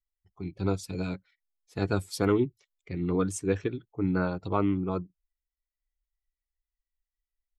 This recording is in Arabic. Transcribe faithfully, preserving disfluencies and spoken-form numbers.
كنت أنا ساعتها ساعتها في ثانوي، كان هو لسه داخل، كنا طبعًا بنقعد